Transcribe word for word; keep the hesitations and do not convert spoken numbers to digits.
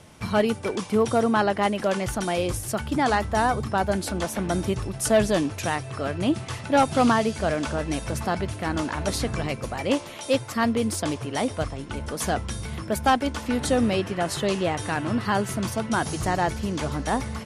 हरित उद्योगहरूमा लगानी गर्ने समय सकिन लाग्दा उत्पादनसँग सम्बन्धित उत्सर्जन ट्र्याक गर्ने र प्रमाणीकरण गर्ने प्रस्तावित कानून आवश्यक रहेको बारे एक छानबिन समितिलाई बताइएको छ। प्रस्तावित फ्यूचर मेड इन अस्ट्रेलिया कानून हाल संसदमा विचाराधीन रहँदा